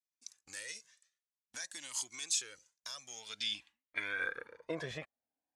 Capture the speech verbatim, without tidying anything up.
Nee, wij kunnen een groep mensen aanboren die uh, intrinsiek